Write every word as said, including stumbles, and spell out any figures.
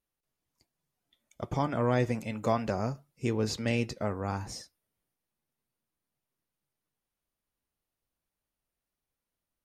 Upon arriving in Gondar, he was made a Ras.